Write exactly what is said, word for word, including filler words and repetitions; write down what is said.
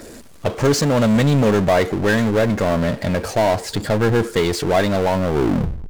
A person on a mini motorbike wearing a red garment and a cloth to cover her face riding along a road.